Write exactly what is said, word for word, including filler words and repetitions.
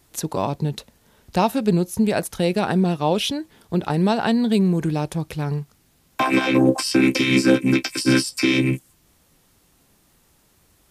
zugeordnet. Dafür benutzen wir als Träger einmal Rauschen und einmal einen Ringmodulatorklang. Analog Synthese mit System.